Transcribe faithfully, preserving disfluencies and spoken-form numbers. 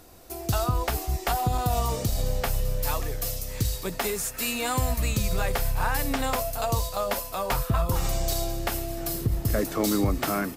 Oh, oh, louder. But this the only life I know. Oh, oh, oh, oh. Guy told me one time,